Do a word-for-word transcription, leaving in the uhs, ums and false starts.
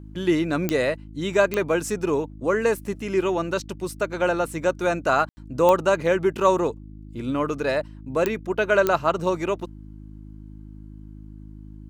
ಇಲ್ಲಿ ನಮ್ಗೆ ಈಗಾಗ್ಲೇ ಬಳ್ಸಿದ್ರೂ ಒಳ್ಳೆ ಸ್ಥಿತಿಲಿರೋ ಒಂದಷ್ಟ್ ಪುಸ್ತಕಗಳೆಲ್ಲ ಸಿಗತ್ವೆ ಅಂತ ದೊಡ್ದಾಗ್ ಹೇಳ್ಬಿಟ್ರು ಅವ್ರು. ಇಲ್ನೋಡುದ್ರೆ ಬರೀ ಪುಟಗಳೆಲ್ಲ ಹರ್ದ್ಹೋಗಿರೋ ಪುಸ್ತಕಗಳೇ ಇದಾವೆ.